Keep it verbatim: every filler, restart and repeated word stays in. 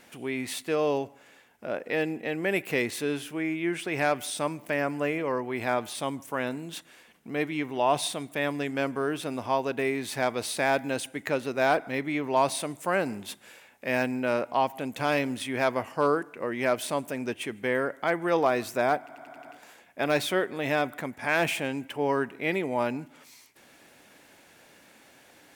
We still, uh, in, in many cases, we usually have some family or we have some friends. Maybe you've lost some family members and the holidays have a sadness because of that. Maybe you've lost some friends and uh, oftentimes you have a hurt or you have something that you bear. I realize that, and I certainly have compassion toward anyone